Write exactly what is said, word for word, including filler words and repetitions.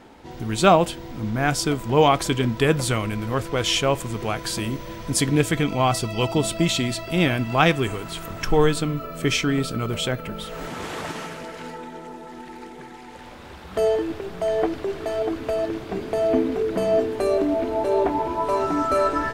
The result, a massive, low-oxygen dead zone in the northwest shelf of the Black Sea, and significant loss of local species and livelihoods from tourism, fisheries, and other sectors.